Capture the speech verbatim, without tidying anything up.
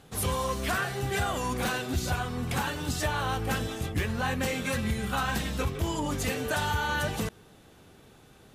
左看右看上看下看，原来每个女孩都不简单。